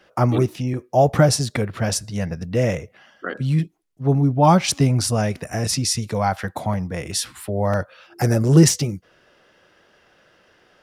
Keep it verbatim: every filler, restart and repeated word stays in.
I'm with you. All press is good press at the end of the day. Right. But you, when we watch things like the S E C go after Coinbase for, and then listing